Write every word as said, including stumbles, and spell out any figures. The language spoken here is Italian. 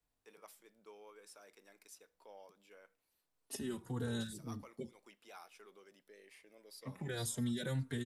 e le raffreddore, sai, che neanche si accorge. Sì, oppure, Ci sarà qualcuno a cui piace l'odore di pesce, non lo so. oppure assomigliare a un pesce